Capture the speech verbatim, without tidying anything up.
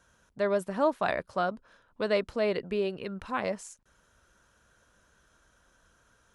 There was the Hellfire Club, where they played at being impious.